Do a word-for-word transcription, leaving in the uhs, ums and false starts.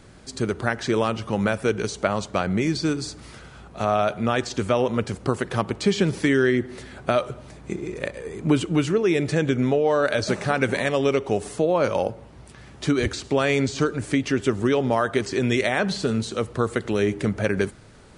to the praxeological method espoused by Mises, uh, Knight's development of perfect competition theory uh, was, was really intended more as a kind of analytical foil to explain certain features of real markets in the absence of perfectly competitive